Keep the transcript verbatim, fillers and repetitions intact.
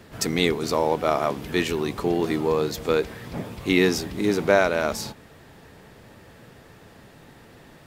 To me, it was all about how visually cool he was, but he is, he is a badass.